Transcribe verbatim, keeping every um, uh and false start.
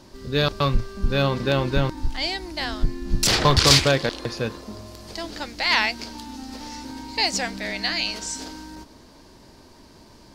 Down, down, down, down. I am down. Don't come back, I said. Don't come back? You guys aren't very nice.